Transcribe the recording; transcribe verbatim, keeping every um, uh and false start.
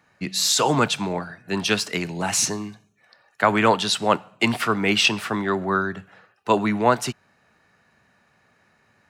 It's so much more than just a lesson. God, we don't just want information from your word, but we want to